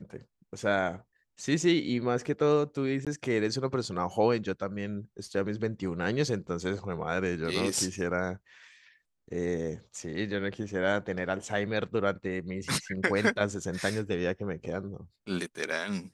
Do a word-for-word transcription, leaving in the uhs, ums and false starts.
O sea, sí, sí, y más que todo, tú dices que eres una persona joven, yo también estoy a mis veintiún años, entonces, joder, madre, yo no Yes. quisiera, eh, sí, yo no quisiera tener Alzheimer durante mis cincuenta, sesenta años de vida que me quedan, ¿no? Literal.